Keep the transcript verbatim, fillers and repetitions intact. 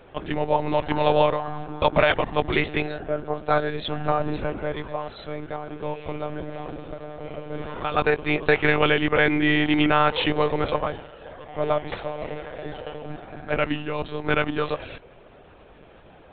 Ottimo bomb, ottimo lavoro, top report, top listing per portare risultati sempre ripasso in carico con l'americano. Alla tecnica quelle li prendi, li minacci, poi come so fai con la pistola. Meraviglioso, meraviglioso.